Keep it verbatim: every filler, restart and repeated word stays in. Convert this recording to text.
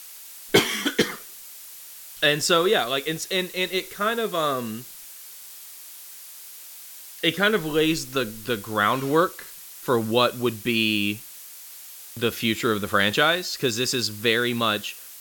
And so, yeah, like, and, and, and it kind of, um, it kind of lays the, the groundwork for what would be the future of the franchise, because this is very much